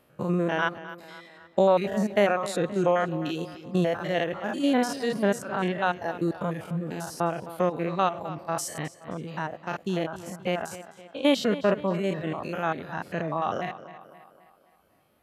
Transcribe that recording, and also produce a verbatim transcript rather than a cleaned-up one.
Och vi är också ett lag i det partiets kandidater utan frågor var om passen från de här partiets enskilda på webben i radio här för valet.